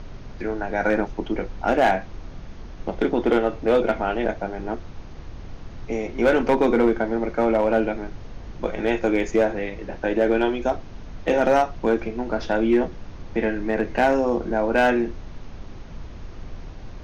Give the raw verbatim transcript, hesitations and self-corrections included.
tener una carrera en un futuro. Ahora, construir futuro de otras maneras también, ¿no? Eh, igual un poco creo que cambió el mercado laboral también. Bueno, en esto que decías de la estabilidad económica, es verdad, puede que nunca haya habido, pero el mercado laboral